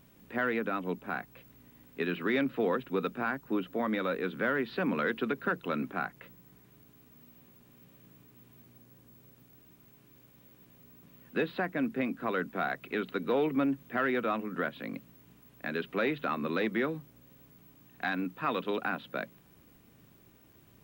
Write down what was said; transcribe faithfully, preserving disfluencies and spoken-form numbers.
periodontal pack. It is reinforced with a pack whose formula is very similar to the Kirkland pack. This second pink-colored pack is the Goldman periodontal dressing and is placed on the labial and palatal aspect.